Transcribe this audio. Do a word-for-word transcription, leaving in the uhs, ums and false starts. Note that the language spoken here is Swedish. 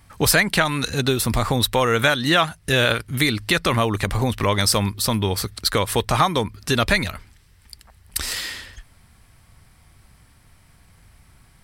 Och sen kan du som pensionssparare välja eh, vilket av de här olika pensionsbolagen som, som då ska få ta hand om dina pengar.